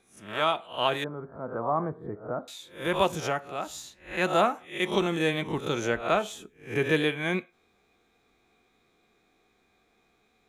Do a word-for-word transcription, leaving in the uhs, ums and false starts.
ya Aryan ırkına devam edecekler ve batacaklar ya da ekonomilerini kurtaracaklar. Dedelerinin